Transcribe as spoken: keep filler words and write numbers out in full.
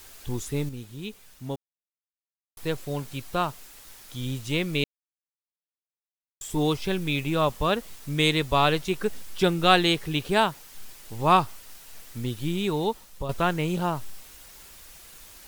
तुसें मिगी मोबाइल आस्तै फोन कीता की जे में सोशल मीडिया उप्पर मेरे बारे च इक चंगा लेख लिखेआ? वाह्, मिगी ओह् पता नेईं हा।